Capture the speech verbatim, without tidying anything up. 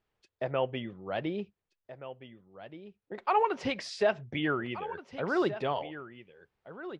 M L B ready. M L B ready. I don't want to take Seth Beer either. I, don't take I really Seth don't. Beer either. I really